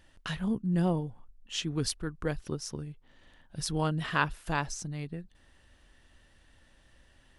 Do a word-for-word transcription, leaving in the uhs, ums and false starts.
"I don't know," she whispered breathlessly, as one half fascinated.